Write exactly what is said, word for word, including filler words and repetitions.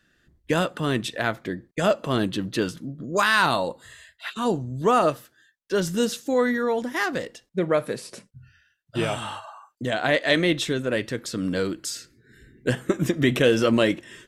gut punch after gut punch of just, wow, how rough does this four-year-old have it? The roughest. Yeah. Yeah, I, I made sure that I took some notes because I'm like,